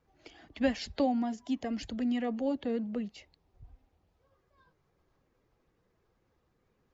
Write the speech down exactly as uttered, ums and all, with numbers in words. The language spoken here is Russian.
У тебя что, мозги там, чтобы не работают быть?